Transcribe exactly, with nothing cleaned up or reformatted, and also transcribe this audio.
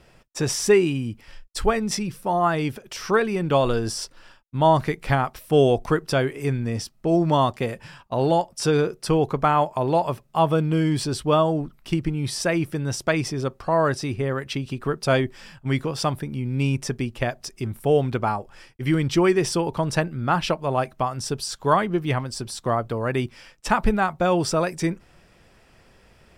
to see twenty-five trillion dollars market cap for crypto in this bull market. A lot to talk about, a lot of other news as well. Keeping you safe in the space is a priority here at Cheeky Crypto, and we've got something you need to be kept informed about. If you enjoy this sort of content, mash up the like button, subscribe if you haven't subscribed already, tap in that bell, selecting